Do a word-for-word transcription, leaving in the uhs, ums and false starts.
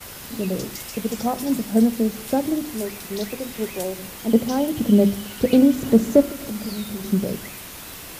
The Department of Home Affairs struggling to make significant withdrawals and declining to commit to any specific implementation date.